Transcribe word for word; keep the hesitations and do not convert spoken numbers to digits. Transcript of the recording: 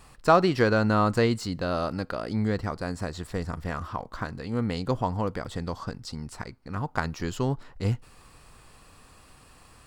招娣觉得呢，这一集的那个音乐挑战赛是非常非常好看的，因为每一个皇后的表现都很精彩，然后感觉说，哎，